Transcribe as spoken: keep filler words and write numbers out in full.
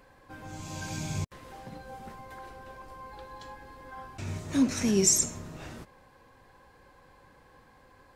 No, please.